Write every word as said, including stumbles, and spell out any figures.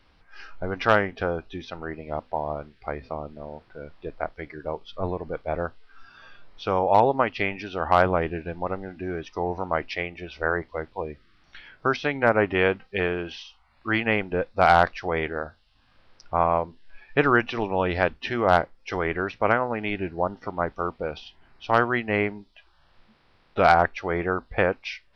I've been trying to do some reading up on Python though to get that figured out a little bit better. So all of my changes are highlighted, and what I'm going to do is go over my changes very quickly. First thing that I did is renamed it the actuator. Um, it originally had two actuators, but I only needed one for my purpose. So I renamed the actuator pitch